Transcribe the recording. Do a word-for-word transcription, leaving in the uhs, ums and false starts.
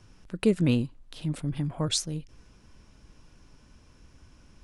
"Forgive me," came from him hoarsely.